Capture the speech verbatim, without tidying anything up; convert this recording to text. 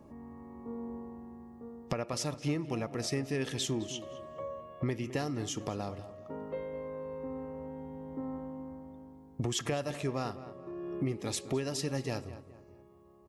para pasar tiempo en la presencia de Jesús, meditando en su palabra. Buscad a Jehová mientras pueda ser hallado.